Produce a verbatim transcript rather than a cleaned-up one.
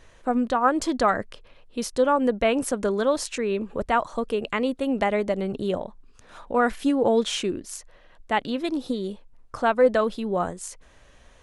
From dawn to dark, he stood on the banks of the little stream without hooking anything better than an eel, or a few old shoes, that even he, clever though he was,